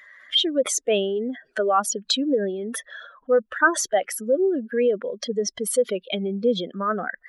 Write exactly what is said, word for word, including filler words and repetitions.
With Spain, the loss of two millions, were prospects little agreeable to this pacific and indigent monarch.